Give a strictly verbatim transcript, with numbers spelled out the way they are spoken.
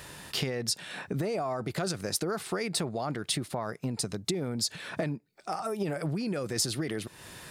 kids, they are, because of this, they're afraid to wander too far into the dunes. And, uh, you know, we know this as readers.